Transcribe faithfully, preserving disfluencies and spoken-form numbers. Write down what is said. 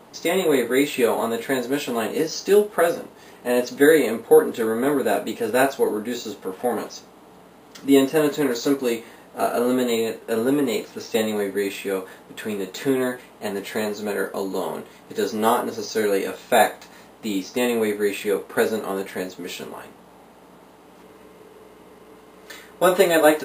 Standing wave ratio on the transmission line is still present, and it's very important to remember that because that's what reduces performance. The antenna tuner simply uh, eliminate, eliminates the standing wave ratio between the tuner and the transmitter alone. It does not necessarily affect the standing wave ratio present on the transmission line. One thing I'd like to